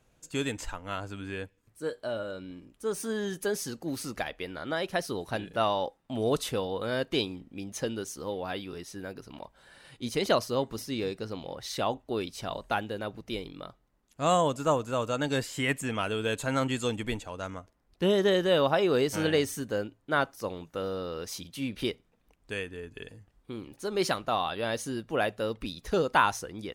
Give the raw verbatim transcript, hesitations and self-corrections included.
有点长啊，是不是？这嗯，这是真实故事改编的。那一开始我看到魔球那电影名称的时候，我还以为是那个什么，以前小时候不是有一个什么小鬼乔丹的那部电影吗？哦，我知道，我知道，我知道那个鞋子嘛，对不对？穿上去之后你就变乔丹嘛。对对对，我还以为是类似的那种的喜剧片。对对对，嗯，真没想到啊，原来是布莱德比特大神演。